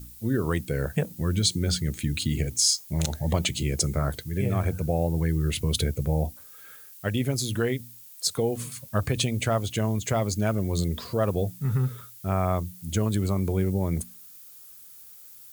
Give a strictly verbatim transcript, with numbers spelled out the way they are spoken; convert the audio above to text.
we were right there. Yep. We're just missing a few key hits. Well, a bunch of key hits, in fact. We did yeah. not hit the ball the way we were supposed to hit the ball. Our defense was great. Scove, our pitching, Travis Jones, Travis Nevin was incredible. Mm-hmm. Uh, Jonesy was unbelievable. And